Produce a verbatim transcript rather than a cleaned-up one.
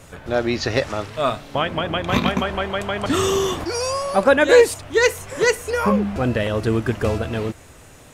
No, he's a hitman. Oh. Mine, mine, mine, mine, mine, mine, mine, mine, mine. I've got no yes, boost! Yes, yes, no! One day I'll do a good goal that no one...